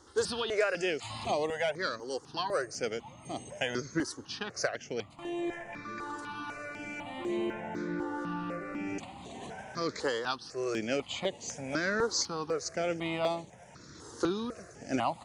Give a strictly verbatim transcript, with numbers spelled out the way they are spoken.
This is what you gotta do. Oh, what do we got here? A little flower exhibit. Huh. Hey, there's be some chicks, actually. Okay, absolutely no chicks in there, so there's gotta be uh, food and alcohol.